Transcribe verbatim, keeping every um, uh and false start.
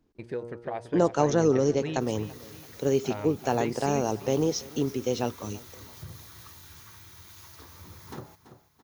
No causa dolor directament, però dificulta l'entrada del penis i impedeix el coit.